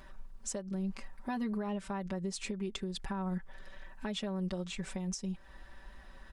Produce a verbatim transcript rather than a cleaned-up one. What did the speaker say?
said Link, rather gratified by this tribute to his power. "I shall indulge your fancy."